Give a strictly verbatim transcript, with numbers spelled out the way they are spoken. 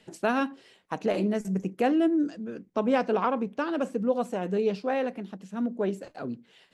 نفسها هتلاقي الناس بتتكلم طبيعة العربي بتاعنا بس بلغة صعيدية شوية، لكن هتفهمه كويس قوي.